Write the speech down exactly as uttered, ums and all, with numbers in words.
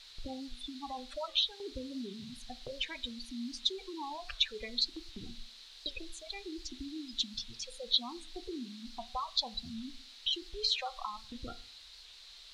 then he had unfortunately been the means of introducing Mister and Olive Tudor to the King. He considered it to be his duty to suggest that the name of that gentleman should be struck off the book.